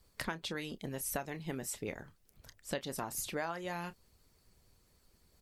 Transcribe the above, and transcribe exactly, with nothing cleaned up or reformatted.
country in the Southern Hemisphere, such as Australia,